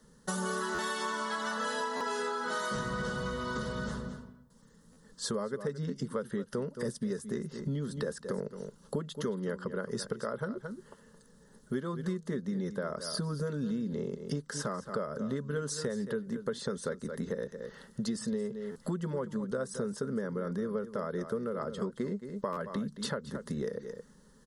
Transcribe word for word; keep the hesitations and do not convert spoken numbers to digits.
ਸਵਾਗਤ ਹੈ ਜੀ ਇੱਕ ਵਾਰ ਫਿਰ ਤੋਂ ਐਸ ਬੀ ਐਸ ਦੇ ਨਿਊਜ਼ ਡੈਸਕ ਤੋਂ। ਕੁਝ ਚੋਣਵੀਆਂ ਖਬਰਾਂ ਇਸ ਪ੍ਰਕਾਰ ਹਨ। ਵਿਰੋਧੀ ਧਿਰ ਦੀ ਨੇਤਾ ਸੂਜ਼ਨ ਲੀ ਨੇ ਇੱਕ ਸਾਬਕਾ ਲਿਬਰਲ ਸੈਨੇਟਰ ਦੀ ਪ੍ਰਸ਼ੰਸਾ ਕੀਤੀ ਹੈ, ਜਿਸ ਨੇ ਕੁਝ ਮੌਜੂਦਾ ਸੰਸਦ ਮੈਂਬਰਾਂ ਦੇ ਵਰਤਾਰੇ ਤੋਂ ਨਾਰਾਜ਼ ਹੋ ਕੇ ਪਾਰਟੀ ਛੱਡ ਦਿੱਤੀ ਹੈ।